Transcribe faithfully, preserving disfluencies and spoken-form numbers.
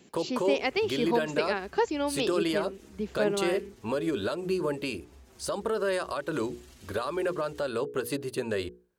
she say, I think she homesick ah, cause you know me, different one. మరియు లంగ్డీ వంటి సంప్రదాయ ఆటలు గ్రామీణ ప్రాంతాల్లో ప్రసిద్ధి చెందాయి.